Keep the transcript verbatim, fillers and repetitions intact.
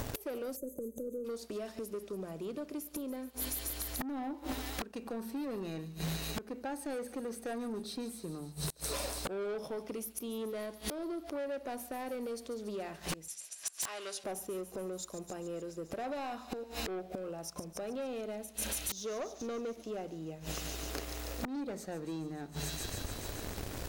¿Celosa con todos los viajes de tu marido, Cristina? No, porque confío en él. Lo que pasa es que lo extraño muchísimo. Ojo, Cristina, todo puede pasar en estos viajes. Hay los paseos con los compañeros de trabajo o con las compañeras. Yo no me fiaría. Mira, Sabrina,